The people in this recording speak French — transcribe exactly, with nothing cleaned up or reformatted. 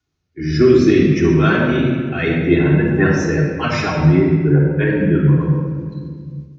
José Giovanni a été un adversaire acharné de la peine de mort.